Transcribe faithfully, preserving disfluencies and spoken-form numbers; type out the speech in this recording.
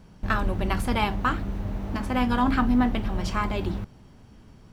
อ้าวหนูเป็นนักแสดงปะนักแสดงก็ต้องทำให้มันเป็นธรรมชาติได้ดิ